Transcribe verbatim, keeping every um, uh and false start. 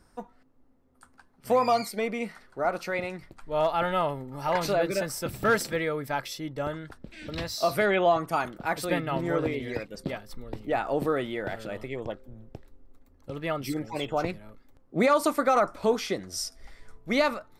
Four months, maybe. We're out of training. Well, I don't know. How long has it been gonna... since the first video we've actually done from this? A very long time. Actually, it's been, no, nearly a year. year at this point. Yeah, it's more than a year. Yeah, over a year, actually. I, I think it was like It'll be on June twenty twenty. We also forgot our potions. We have